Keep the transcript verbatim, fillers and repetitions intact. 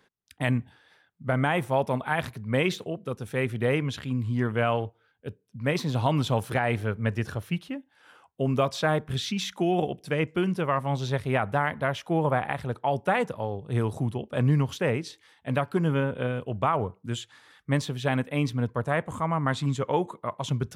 En bij mij valt dan eigenlijk het meest op dat de V V D misschien hier wel het meest in zijn handen zal wrijven met dit grafiekje. Omdat zij precies scoren op twee punten waarvan ze zeggen, ja, daar, daar scoren wij eigenlijk altijd al heel goed op. En nu nog steeds. En daar kunnen we uh, op bouwen. Dus mensen zijn het eens met het partijprogramma, maar zien ze ook als een